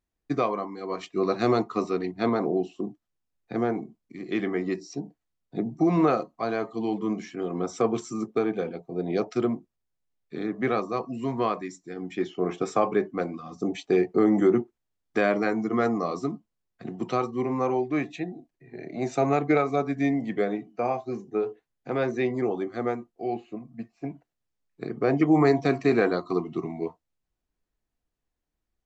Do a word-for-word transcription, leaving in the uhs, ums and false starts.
davranmaya başlıyorlar. Hemen kazanayım, hemen olsun, hemen elime geçsin. E, Bununla alakalı olduğunu düşünüyorum. Ben sabırsızlıklarıyla alakalı. Yani yatırım e, biraz daha uzun vade isteyen bir şey sonuçta. Sabretmen lazım. İşte öngörüp değerlendirmen lazım. Hani bu tarz durumlar olduğu için e, insanlar biraz daha dediğin gibi hani daha hızlı, hemen zengin olayım, hemen olsun, bitsin. E, bence bu mentaliteyle alakalı bir durum bu.